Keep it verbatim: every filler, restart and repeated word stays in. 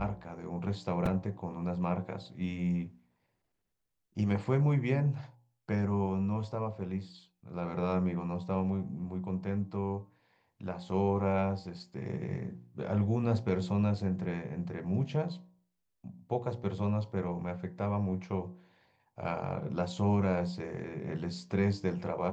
marca, de un restaurante con unas marcas y, y me fue muy bien, pero no estaba feliz, la verdad, amigo, no estaba muy, muy contento. Las horas, este, algunas personas entre, entre muchas, pocas personas, pero me afectaba mucho ah, las horas, eh, el estrés del trabajo.